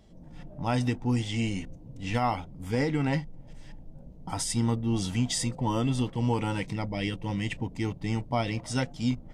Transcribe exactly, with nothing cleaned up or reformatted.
mas depois de já velho, né, acima dos vinte e cinco anos, eu tô morando aqui na Bahia atualmente porque eu tenho parentes aqui